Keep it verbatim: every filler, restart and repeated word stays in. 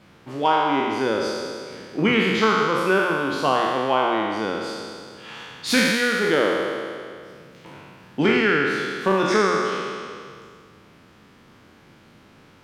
of why we exist. We as a church must never lose sight of why we exist. Six years ago, leaders from the church